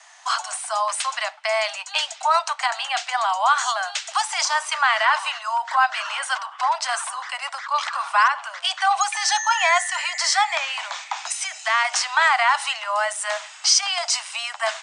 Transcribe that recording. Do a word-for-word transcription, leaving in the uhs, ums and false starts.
pôr do sol sobre a pele enquanto caminha pela orla? Você já se maravilhou com a beleza do Pão de Açúcar e do Corcovado? Então você já conhece o Rio de Janeiro. Cidade maravilhosa, cheia de vida,